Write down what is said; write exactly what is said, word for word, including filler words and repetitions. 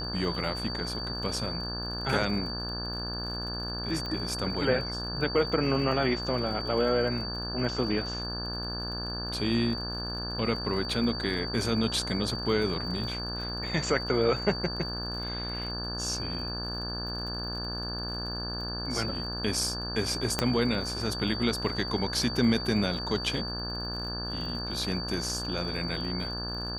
biográficas o que pasan, quedan, este, están buenas. ¿Recuerdas? Pero no, no la he visto, la, la voy a ver en uno de estos días. Sí, ahora aprovechando que esas noches que no se puede dormir. Exacto, ¿verdad? Sí. Bueno. Sí, es, es, están buenas esas películas porque como que sí te meten al coche y pues sientes la adrenalina.